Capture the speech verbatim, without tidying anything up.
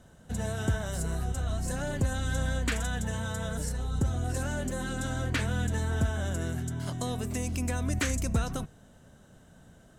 Overthinking got me thinking about the